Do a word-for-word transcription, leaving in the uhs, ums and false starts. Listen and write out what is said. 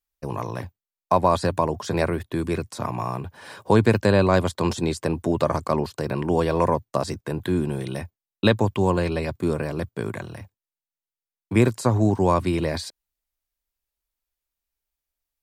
reunalle, avaa sepaluksen ja ryhtyy virtsaamaan, hoipertelee laivaston sinisten puutarhakalusteiden luo ja lorottaa sitten tyynyille, lepotuoleille ja pyöreälle pöydälle. Virtsa huuruaa viileässä